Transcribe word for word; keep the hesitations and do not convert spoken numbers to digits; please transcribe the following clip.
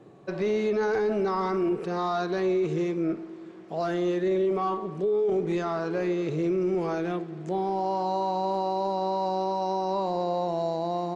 الذين أنعمت عليهم غير المغضوب عليهم ولا الضالين.